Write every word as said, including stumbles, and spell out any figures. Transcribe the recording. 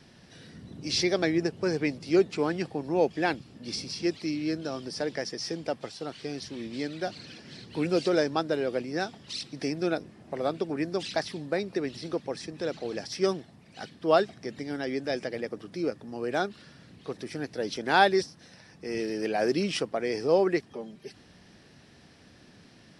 Y llegan a vivir después de veintiocho años con un nuevo plan, diecisiete viviendas donde cerca de sesenta personas quedan en su vivienda, cubriendo toda la demanda de la localidad y teniendo una, por lo tanto cubriendo casi un veinte a veinticinco por ciento de la población actual que tenga una vivienda de alta calidad constructiva. Como verán, construcciones tradicionales, eh, de ladrillo, paredes dobles, con